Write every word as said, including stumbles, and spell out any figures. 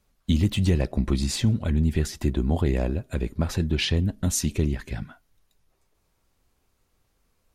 Il étudia la composition à l'Université de Montréal avec Marcel Deschênes ainsi qu'à l'I R C A M.